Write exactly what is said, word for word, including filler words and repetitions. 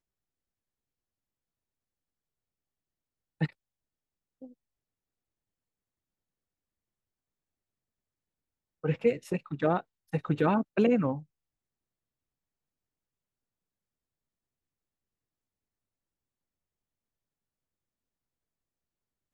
Pero es que se escuchaba, se escuchaba pleno.